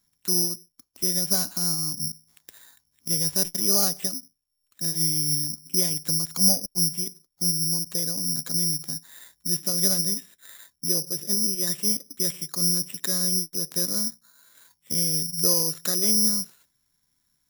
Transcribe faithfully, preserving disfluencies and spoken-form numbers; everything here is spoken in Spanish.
tú llegas a, a- llegas a Riohacha, eh, y ahí tomas como un jeep, un montero, una camioneta de estas grandes. Yo pues en mi viaje viajé con una chica de Inglaterra, eh, dos caleños,